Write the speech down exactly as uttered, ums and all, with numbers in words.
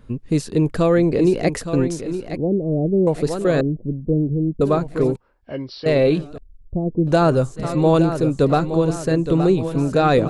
He's incurring any expense. One or other of his friends would bring him tobacco. And say, Dada, this morning some tobacco was sent to me from Gaia.